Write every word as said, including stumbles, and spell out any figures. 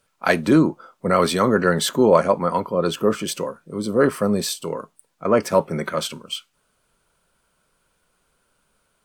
I do. When I was younger during school, I helped my uncle at his grocery store. It was a very friendly store. I liked helping the customers.